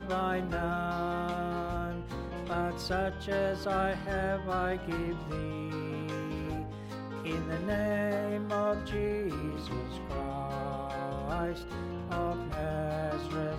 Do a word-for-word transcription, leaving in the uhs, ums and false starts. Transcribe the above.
by none, but such as I have I give thee, in the name of Jesus Christ of Nazareth,